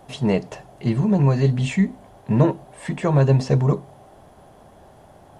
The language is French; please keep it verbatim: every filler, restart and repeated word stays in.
Finette. Et vous, mademoiselle Bichu ? Non, future madame Saboulot ?